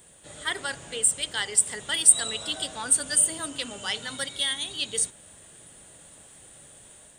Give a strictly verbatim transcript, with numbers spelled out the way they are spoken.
her work place पे कार्यस्थल पर इस कमेटी के कौन सदस्य हैं, उनके मोबाइल नंबर क्या हैं, ये डिस्प्ले